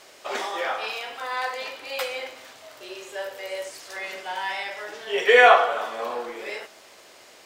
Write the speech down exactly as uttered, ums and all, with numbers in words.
him I depend. He's the best friend I ever knew. Yeah.